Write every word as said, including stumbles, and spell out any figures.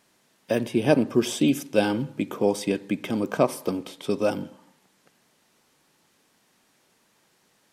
And he hadn't perceived them because he had become accustomed to them.